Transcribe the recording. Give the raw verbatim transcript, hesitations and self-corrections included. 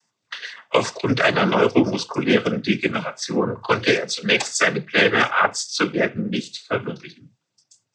Aufgrund einer neuromuskulären Degeneration konnte er zunächst seine Pläne, Arzt zu werden, nicht verwirklichen.